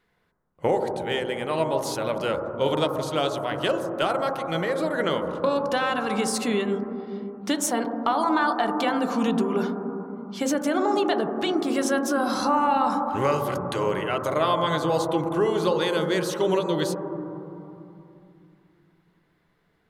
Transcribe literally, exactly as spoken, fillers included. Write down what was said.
Hoog, tweelingen, allemaal hetzelfde. Over dat versluizen van geld, daar maak ik me meer zorgen over. Ook daar vergis je in. Dit zijn allemaal erkende goede doelen. Je zit helemaal niet bij de pinken, je zit... Uh, oh. Wel verdorie, uit het raam hangen zoals Tom Cruise al heen en weer schommelend nog eens...